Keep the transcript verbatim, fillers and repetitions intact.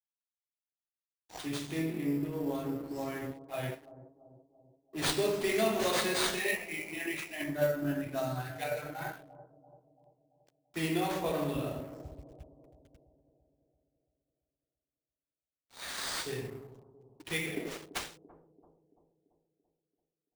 Sixteen into one point five, इसको तीनों process से इंडियन स्टैंडर्ड में निकालना है। क्या करना है? तीनों फॉर्मूला से, ठीक है।